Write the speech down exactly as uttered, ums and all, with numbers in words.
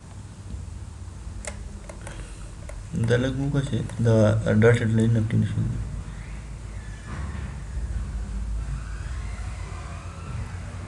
Dalag mo kasi the dotted line of finishing.